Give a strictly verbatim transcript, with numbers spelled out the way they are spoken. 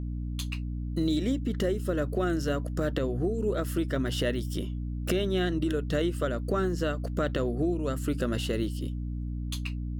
Ni lipi taifa la kwanza kupata uhuru Afrika Mashariki? Kenya ndilo taifa la kwanza kupata uhuru Afrika Mashariki.